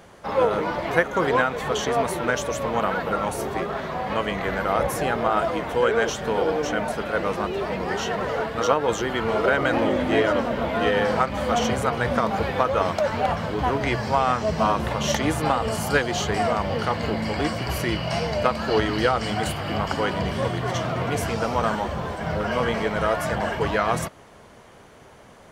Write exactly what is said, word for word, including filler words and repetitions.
Tekovine antifašizma su nešto što moramo prenositi novim generacijama i to je nešto o čemu se treba znati puno više. Nažalost, živimo u vremenu gdje antifašizam nekako pada u drugi plan, a fašizma sve više imamo kako u politici, tako i u javnim istupima pojedinih političara. Mislim da moramo novim generacijama pojasniti